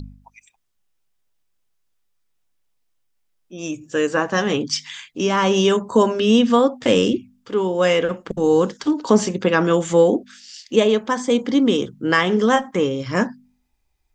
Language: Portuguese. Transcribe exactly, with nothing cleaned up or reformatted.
Isso, exatamente. E aí eu comi e voltei pro aeroporto, consegui pegar meu voo. E aí eu passei primeiro na Inglaterra.